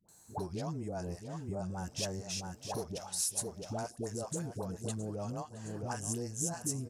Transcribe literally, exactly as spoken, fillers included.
کجا میبره و منشأش کجاست. و اضافه میکنه که مولانا از لذت این